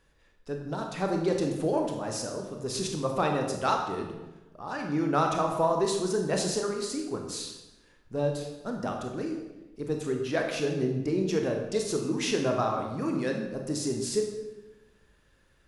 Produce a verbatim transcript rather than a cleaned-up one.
that not having yet informed myself of the system of finance adopted, I knew not how far this was a necessary sequence, that undoubtedly, if its rejection endangered a dissolution of our union at this insip...